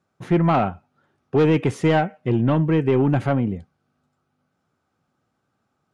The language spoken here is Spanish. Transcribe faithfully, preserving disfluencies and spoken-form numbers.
confirmada. Puede que sea el nombre de una familia.